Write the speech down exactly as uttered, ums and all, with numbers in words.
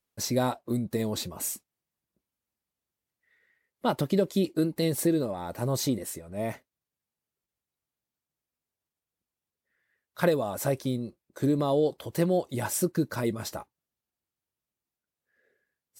私が運転をします。まあ時々運転するのは楽しいですよね。彼は最近車をとても安く買いました。